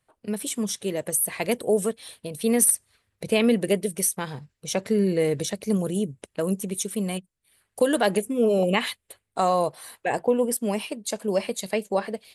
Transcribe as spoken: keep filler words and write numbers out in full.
مفيش مشكلة، بس حاجات اوفر. يعني في ناس بتعمل بجد في جسمها بشكل بشكل مريب. لو انت بتشوفي الناس كله بقى جسمه نحت. اه، بقى كله جسمه واحد، شكله واحد، شفايفه واحدة.